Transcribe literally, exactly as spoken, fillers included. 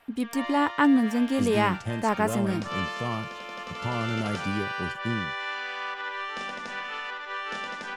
बिब्दिब्ला आं नोंजों गेलेया, रागा जोङो।